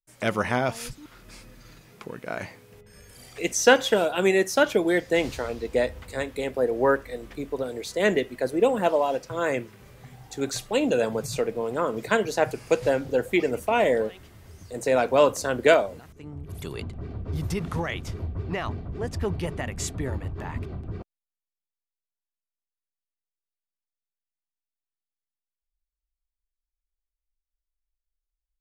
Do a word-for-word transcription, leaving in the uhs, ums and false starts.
ever have. Poor guy. It's such a, I mean, it's such a weird thing trying to get gameplay to work and people to understand it, because we don't have a lot of time to explain to them what's sort of going on. We kind of just have to put them their feet in the fire and say like, well, it's time to go. Nothing to it. You did great. Now, let's go get that experiment back.